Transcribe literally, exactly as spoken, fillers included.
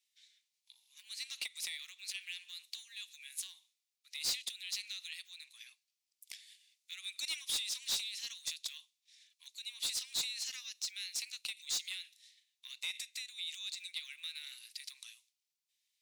어, 한번 생각해보세요. 여러분 삶을 한번 떠올려보면서 내 실존을 생각을 해보는 거예요. 여러분 끊임없이 성실히 살아오셨죠? 어, 끊임없이 성실히 살아왔지만 생각해보시면 어, 내 뜻대로 이루어지는 게 얼마나 되던가요?